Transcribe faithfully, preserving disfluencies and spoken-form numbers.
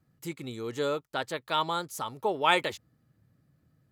अर्थीक नियोजक ताच्या कामांत सामको वायट आशिल्लो.